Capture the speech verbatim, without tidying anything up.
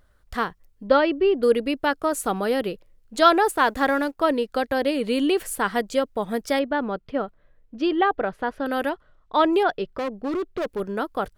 ତଥା ଦୈବୀ ଦୁର୍ବିପାକ ସମୟରେ ଜନସାଧାରଣଙ୍କ ନିକଟରେ ରିଲିଫ୍ ସାହାଯ୍ୟ ପହଞ୍ଚାଇବା ମଧ୍ୟ ଜିଲ୍ଲା ପ୍ରଶାସନର ଅନ୍ୟ ଏକ ଗୁରୁତ୍ୱପୂର୍ଣ୍ଣ କର୍ତ୍ତବ୍ୟ ।